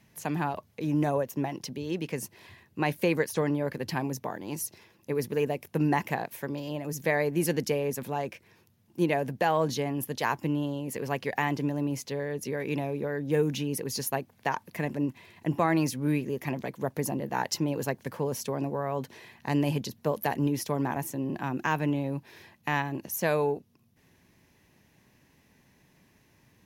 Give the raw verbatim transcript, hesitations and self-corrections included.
somehow you know it's meant to be, because my favorite store in New York at the time was Barney's. It was really like the mecca for me. And it was very, these are the days of like, you know, the Belgians, the Japanese. It was like your Ann Demille-Meesters, your, you know, your Yojis. It was just like that kind of, and, and Barney's really kind of like represented that. To me, it was like the coolest store in the world. And they had just built that new store in Madison um, Avenue. And so